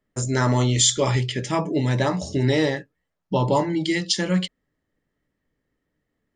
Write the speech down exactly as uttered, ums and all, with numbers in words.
از نمایشگاه کتاب اومدم خونه، بابام میگه چرا